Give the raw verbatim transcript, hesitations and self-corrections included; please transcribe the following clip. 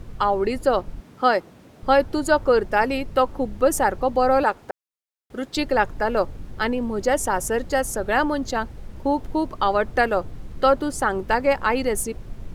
आवडीचो, हय, हय तूं जो करताली तो खुब्ब सारको बरो लागता, रुचीक लागतालो आनी म्हज्या सासरच्या सगळ्या मनशांक खूब खूब आवडटालो तो तूं सांगता गे आई रेसिपी